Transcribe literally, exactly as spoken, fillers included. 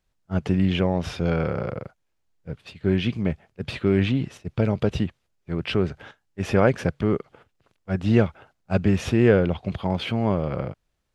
intelligence euh, euh, psychologique, mais la psychologie, c'est pas l'empathie, c'est autre chose. Et c'est vrai que ça peut, on va dire, abaisser euh, leur compréhension. euh,